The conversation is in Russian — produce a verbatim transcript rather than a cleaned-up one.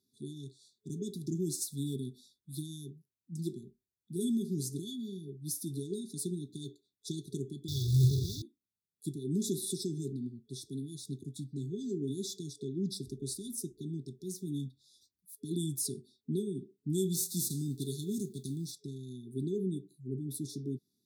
я работаю в другой сфере, я, типа, я не могу здраво вести диалог, особенно как человек, который попал в ВДВ. Типа, мы сейчас все что угодно могут, ты же понимаешь, накрутить на голову. Я считаю, что лучше в такой ситуации кому-то позвонить в полицию, но не вести самому переговоры, потому что виновник в любом случае будет